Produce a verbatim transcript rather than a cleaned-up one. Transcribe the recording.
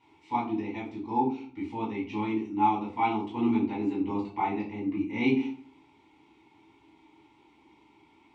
far do they have to go before they join now the final tournament that is endorsed by the N B A?